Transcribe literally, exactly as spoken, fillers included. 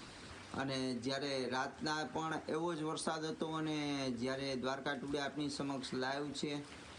અને જ્યારે રાતના પણ એવો જ વરસાદ હતો અને જ્યારે દ્વારકા ટુડે આપની સમક્ષ લાઈવ છે